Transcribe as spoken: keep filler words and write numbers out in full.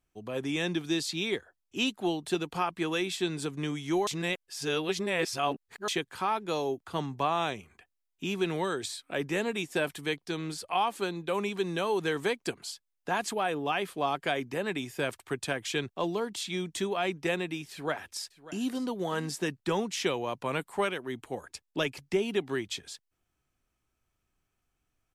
by the end of this year, equal to the populations of New York and Chicago combined. Even worse, identity theft victims often don't even know they're victims. That's why LifeLock Identity Theft Protection alerts you to identity threats, even the ones that don't show up on a credit report, like data breaches,